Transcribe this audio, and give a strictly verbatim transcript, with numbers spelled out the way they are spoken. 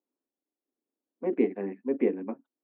ไม่เปลี่ยนเลย ไม่เปลี่ยนเลยมั้ง